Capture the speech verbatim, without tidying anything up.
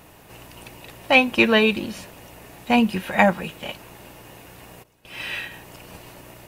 Thank you, ladies. Thank you for everything.